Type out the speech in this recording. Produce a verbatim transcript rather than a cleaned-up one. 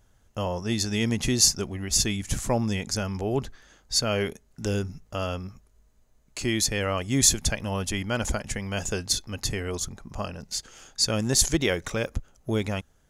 Oh, these are the images that we received from the exam board. So the um, cues here are use of technology, manufacturing methods, materials and components. So in this video clip we're going